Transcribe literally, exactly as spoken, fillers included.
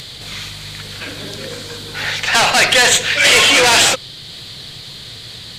Now, I guess if you ask